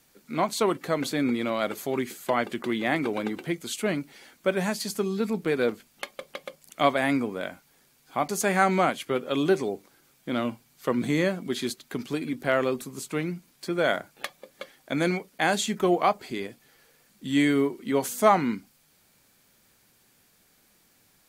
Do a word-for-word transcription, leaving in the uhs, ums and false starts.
not so it comes in, you know, at a forty-five degree angle when you pick the string, but it has just a little bit of of angle there. Hard to say how much, but a little, you know, from here, which is completely parallel to the string, to there. And then as you go up here, you your thumb